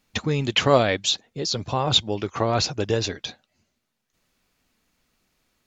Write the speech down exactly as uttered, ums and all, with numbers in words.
Between the tribes, it's impossible to cross the desert.